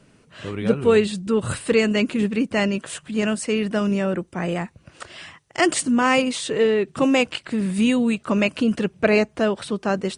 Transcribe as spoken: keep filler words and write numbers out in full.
Obrigado, depois João. Do referendo em que os britânicos escolheram sair da União Europeia. Antes de mais, como é que viu e como é que interpreta o resultado deste